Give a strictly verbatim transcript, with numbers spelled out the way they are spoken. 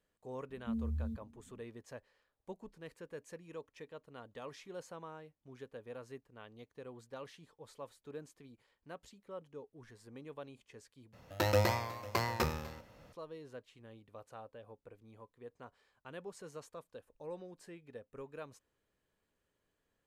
Koordinátorka kampusu Dejvice: pokud nechcete celý rok čekat na další Lesamáj, můžete vyrazit na některou z dalších oslav studentství, například do už zmiňovaných českých oslavy začínají dvacátého prvního května, anebo se zastavte v Olomouci, kde program